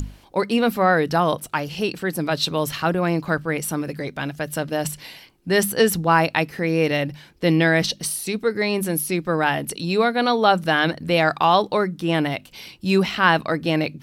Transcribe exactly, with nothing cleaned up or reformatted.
Or even for our adults, I hate fruits and vegetables. How do I incorporate some of the great benefits of this? This is why I created the Nourish Super Greens and Super Reds. You are going to love them. They are all organic. You have organic